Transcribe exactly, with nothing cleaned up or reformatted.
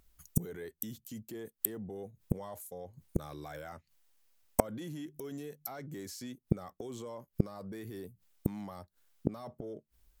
nwere ikike ịbụ nwaafọ n'ala ya. Ọ dịghị onye a ga-esi n'ụzọ na-adịghị mma napụ